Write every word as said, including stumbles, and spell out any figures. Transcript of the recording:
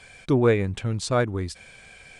away and turn sideways.